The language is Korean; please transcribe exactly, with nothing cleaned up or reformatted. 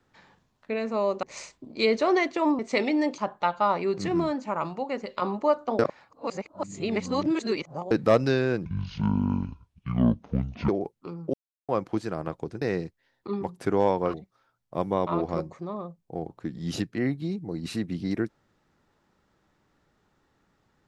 그래서 나 예전에 좀 재밌는 게 봤다가 음음. 요즘은 잘 안 보게 돼 안 보였던 야 나는 이제 이걸 본지 오 음. 오랫동안 보진 않았거든. 네. 막 음. 들어와 가지고 아마 아 뭐 한 그렇구나. 어 그 이십일 기 뭐 이십이 기 이럴